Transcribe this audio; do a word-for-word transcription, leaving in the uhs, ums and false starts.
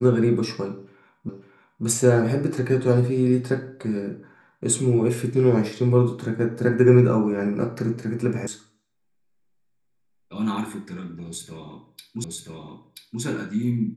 غريبة شوية. بس يعني بحب تراكاته، يعني في ليه تراك آه، اسمه اف اتنين وعشرين برضه. التراك التراك ده جامد قوي، يعني من اكتر التراكات اللي بحسها. لو انا عارفه التراك ده يا اسطى، موسى يا اسطى، موسى القديم